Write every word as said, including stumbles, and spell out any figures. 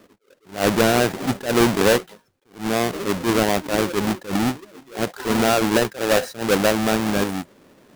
La guerre italo-grecque tournant au désavantage de l'Italie entraîna l'intervention de l'Allemagne nazie.